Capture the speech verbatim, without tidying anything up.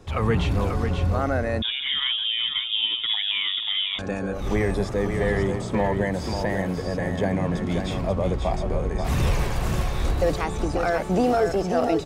Original, original. Lana and And we are just a very small grain of sand in a ginormous beach of other possibilities. The Wachowskis are the most detailed